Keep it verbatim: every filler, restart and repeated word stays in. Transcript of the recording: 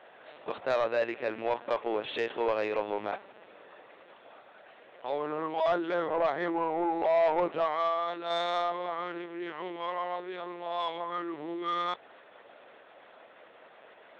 واختار ذلك الموفق والشيخ وغيرهما. قول المؤلف رحمه الله تعالى: وعن ابن عمر رضي الله عنهما